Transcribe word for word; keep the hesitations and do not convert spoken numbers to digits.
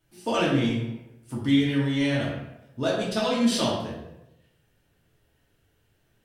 fun of me for being in Rihanna. Let me tell you something.